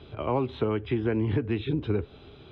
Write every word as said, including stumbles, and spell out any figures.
also, which is an addition to the